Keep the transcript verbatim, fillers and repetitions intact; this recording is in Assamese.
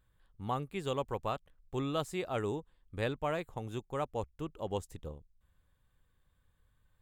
মাংকি জলপ্ৰপাত পোল্লাচী আৰু ভেলপাৰাইক সংযোগ কৰা পথটোত অৱস্থিত।